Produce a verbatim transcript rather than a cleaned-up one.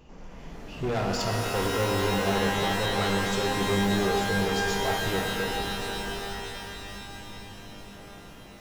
Here are some possible reasons why the former Prime Minister didn't do as well as his party expected.